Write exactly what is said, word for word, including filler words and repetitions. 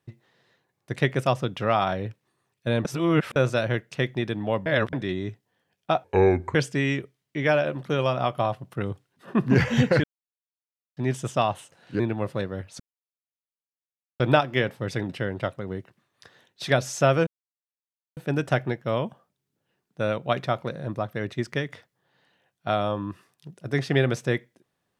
The cake is also dry. And then Sue says that her cake needed more brandy. Uh, oh, Christy, you gotta include a lot of alcohol for Prue. Yeah. she, she needs the sauce. Yep. She needed more flavor. So, so not good for a signature in Chocolate Week. She got seventh in the technical, the white chocolate and blackberry cheesecake. Um, I think she made a mistake